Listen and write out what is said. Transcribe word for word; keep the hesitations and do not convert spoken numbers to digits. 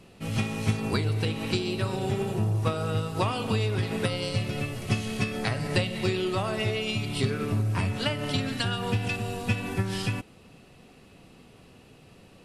We'll think it over while we're in bed, and then we'll write you and let you know.